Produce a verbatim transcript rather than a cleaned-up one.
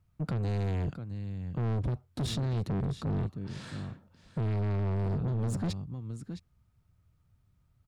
なんかね、なんかね、うん、パッとしないというか、うん、まあ難しい。まあ難しい。